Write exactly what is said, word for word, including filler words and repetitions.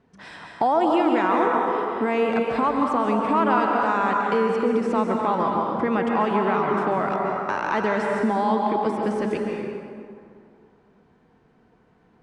All year round, right, a problem-solving product that is going to solve a problem pretty much all year round for either a small group of specific